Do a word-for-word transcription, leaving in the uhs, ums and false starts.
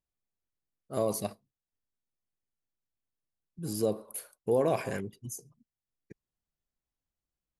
اه صح. بالظبط، هو راح يعني مش لسه.